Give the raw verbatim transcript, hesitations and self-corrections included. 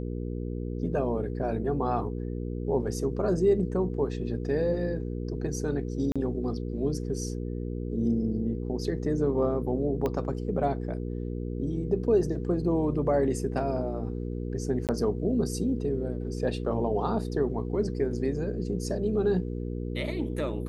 Que da hora, cara, me amarro. Pô, vai ser um prazer então, poxa, já até tô pensando aqui em algumas músicas e com certeza va- vamos botar pra quebrar, cara. E depois, depois do, do baile, você tá pensando em fazer alguma, assim? Tem- Você acha que vai rolar um after, alguma coisa? Porque às vezes a gente se anima, né? É, então,